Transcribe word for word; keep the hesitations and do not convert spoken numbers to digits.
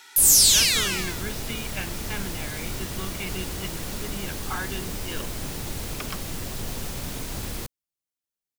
Bethel University and Seminary is located in the city of Arden Hills.